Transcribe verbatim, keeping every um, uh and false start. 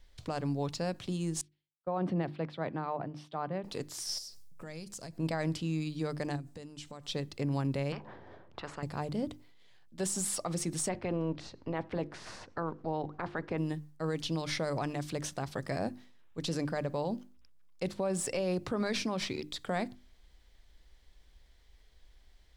Blood and Water. Please go onto Netflix right now and start it. It's great. I can guarantee you you're going to binge watch it in one day, just like I did. This is obviously the second Netflix, or well, African original show on Netflix South Africa, which is incredible. It was a promotional shoot, correct?